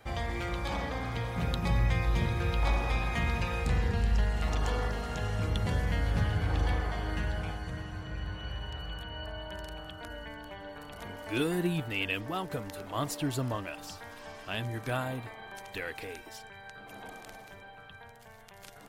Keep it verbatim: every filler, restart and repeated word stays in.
Good evening and welcome to Monsters Among Us. I am your guide, Derek Hayes.